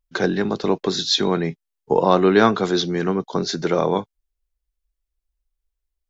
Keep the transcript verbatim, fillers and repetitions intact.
kelliema tal-Oppożizzjoni u qalu li anke fi żmienhom ikkonsidrawha.